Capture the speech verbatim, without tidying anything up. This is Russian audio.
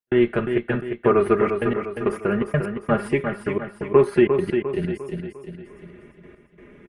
конференции по разоружению распространяется на все ключевые вопросы ее деятельности.